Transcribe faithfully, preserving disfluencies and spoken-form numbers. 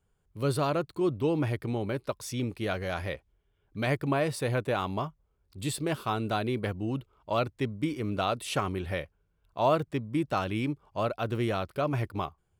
وزارت کو دو محکموں میں تقسیم کیا گیا ہے: محکمہ صحت عامہ، جس میں خاندانی بہبود اور طبی امداد شامل ہے، اور طبی تعلیم اور ادویات کا محکمہ۔